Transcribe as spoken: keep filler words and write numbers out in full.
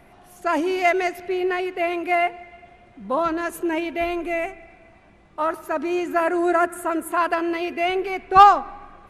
सही एमएसपी नहीं देंगे, बोनस नहीं देंगे और सभी ज़रूरत संसाधन नहीं देंगे तो